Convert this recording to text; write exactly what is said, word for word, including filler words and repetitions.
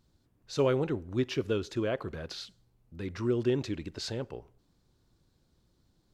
So I wonder which of those two acrobats they drilled into to get the sample.